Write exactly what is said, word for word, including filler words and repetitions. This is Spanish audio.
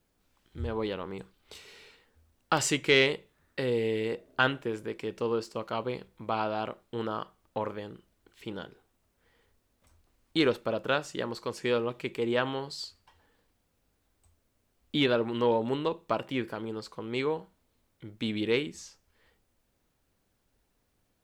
me voy a lo mío. Así que eh, antes de que todo esto acabe, va a dar una orden final. Iros para atrás, ya hemos conseguido lo que queríamos. Id al nuevo mundo, partid caminos conmigo, viviréis.